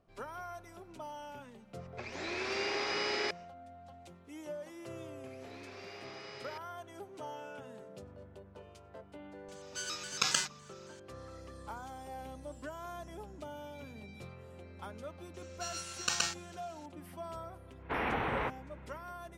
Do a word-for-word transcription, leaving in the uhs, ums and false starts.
Brand new mind. Yeah, yeah. Brand new mind. I am a brand new mind. I know be the best thing you know before. I am a brand new